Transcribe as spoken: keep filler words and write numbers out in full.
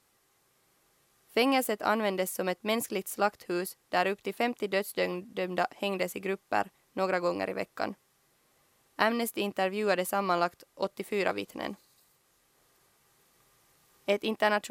Fängelset användes som ett mänskligt slakthus där upp till femtio dödsdömda hängdes i grupper några gånger i veckan. Amnesty intervjuade sammanlagt åttiofyra vittnen. Ett internationellt